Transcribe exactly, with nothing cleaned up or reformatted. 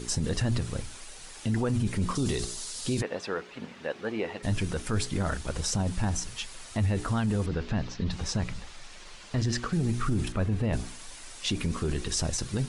listened attentively, and when he concluded, gave it as her opinion that Lydia had entered the first yard by the side passage, and had climbed over the fence into the second. As is clearly proved by the veil, she concluded decisively,